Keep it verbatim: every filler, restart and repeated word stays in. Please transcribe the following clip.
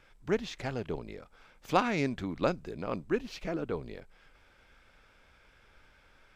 British Caledonia. Fly into London on British Caledonia.